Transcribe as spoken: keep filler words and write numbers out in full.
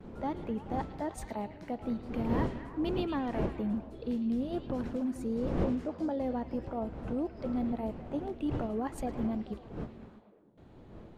dan tidak terskrap. Ketiga, minimal rating. Ini berfungsi untuk melewati produk dengan rating di bawah settingan kita.